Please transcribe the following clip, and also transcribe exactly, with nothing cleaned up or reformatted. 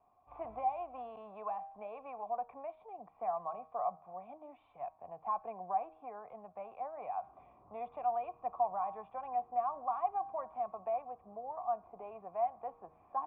Today, the U S Navy will hold a commissioning ceremony for a brand new ship, and it's happening right here in the Bay Area. News Channel eight's Nicole Rogers joining us now live at Port Tampa Bay with more on today's event. This is such